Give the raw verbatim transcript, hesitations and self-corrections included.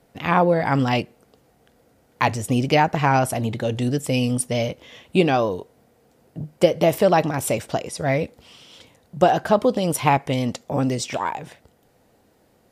hour, I'm like, I just need to get out the house. I need to go do the things that, you know, that, that feel like my safe place, right? But a couple things happened on this drive.